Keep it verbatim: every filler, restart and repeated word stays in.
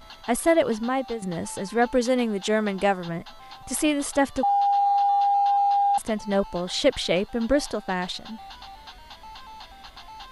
I said it was my business, as representing the German government, to see the stuff to Constantinople shipshape in Bristol fashion.